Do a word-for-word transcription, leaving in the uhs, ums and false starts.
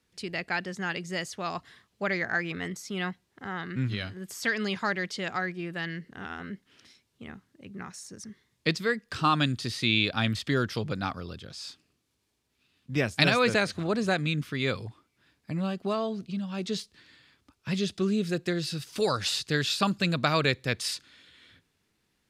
to that God does not exist, well, what are your arguments, you know? Um, yeah. It's certainly harder to argue than, um, you know, agnosticism. It's very common to see I'm spiritual but not religious. Yes. And I always the... ask, what does that mean for you? And you're like, well, you know, I just, I just believe that there's a force. There's something about it that's